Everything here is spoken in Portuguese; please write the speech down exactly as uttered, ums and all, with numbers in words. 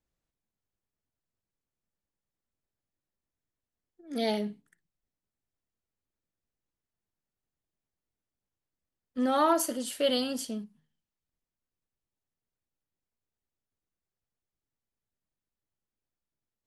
É. Nossa, que diferente.